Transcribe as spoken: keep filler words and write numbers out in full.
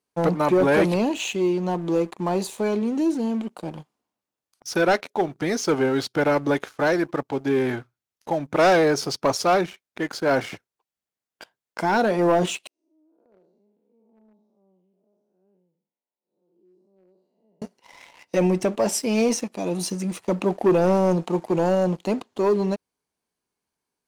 Na pior Black. Que eu nem achei na Black, mas foi ali em dezembro, cara. Será que compensa, velho, esperar a Black Friday pra poder comprar essas passagens? O que, que você acha? Cara, eu acho que é muita paciência, cara. Você tem que ficar procurando, procurando o tempo todo, né?